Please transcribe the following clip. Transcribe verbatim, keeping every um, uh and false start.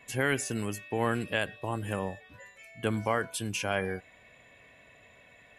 Harrison was born at Bonhill, Dunbartonshire.